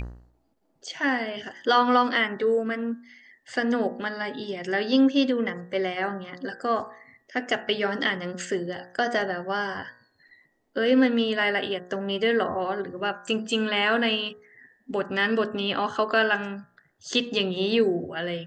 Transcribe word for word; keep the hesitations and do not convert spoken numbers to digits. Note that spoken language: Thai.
ใช่ค่ะลองลองอ่านดูมันสนุกมันละเอียดแล้วยิ่งพี่ดูหนังไปแล้วอย่างเงี้ยแล้วก็ถ้ากลับไปย้อนอ่านหนังสืออะก็จะแบบว่าเอ้ยมันมีรายละเอียดตรงนี้ด้วยเหรอหรือแบบจริงๆแล้วในบทนั้นบทนี้อ๋อเขากำลังคิดอย่างนี้อยู่อะไร